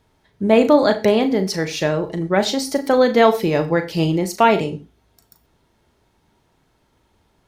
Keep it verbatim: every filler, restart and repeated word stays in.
Mabel abandons her show and rushes to Philadelphia where Kane is fighting.